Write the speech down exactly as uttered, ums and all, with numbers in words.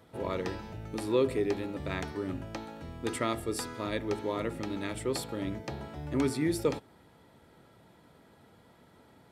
water was located in the back room. The trough was supplied with water from the natural spring and was used the